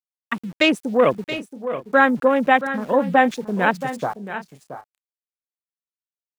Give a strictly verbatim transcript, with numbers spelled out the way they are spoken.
I can face the world. Face the world. But I'm going back to my old bench with the master staff.